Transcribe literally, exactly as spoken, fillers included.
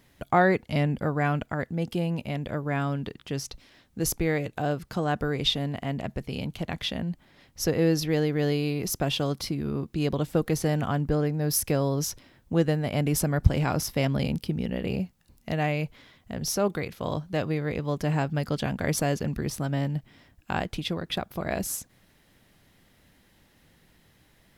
art and around art making and around just the spirit of collaboration and empathy and connection. So it was really, really special to be able to focus in on building those skills within the Andy Summer Playhouse family and community. And I am so grateful that we were able to have Michael John Garces and Bruce Lemon uh, teach a workshop for us.